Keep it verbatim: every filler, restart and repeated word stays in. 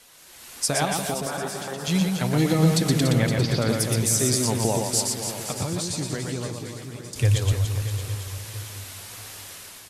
So our format is changing, and we're going to be doing episodes in seasonal blocks, opposed to regular scheduling.